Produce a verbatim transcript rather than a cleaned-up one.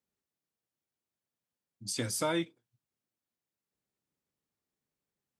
C S I.